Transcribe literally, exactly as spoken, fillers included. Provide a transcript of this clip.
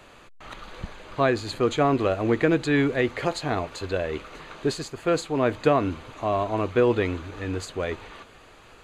Hi, this is Phil Chandler, and we're going to do a cutout today. This is the first one I've done uh, on a building in this way.